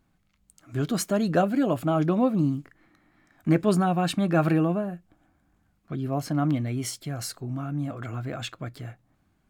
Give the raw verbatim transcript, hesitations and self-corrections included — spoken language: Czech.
Byl to starý Gavrilov, náš domovník. Nepoznáváš mě, Gavrilové? Podíval se na mě nejistě a zkoumal mě od hlavy až k patě.